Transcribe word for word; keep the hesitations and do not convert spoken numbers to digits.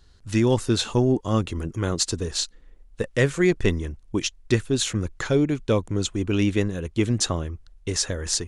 The author's whole argument amounts to this, that every opinion which differs from the code of dogmas we believe in at a given time is heresy.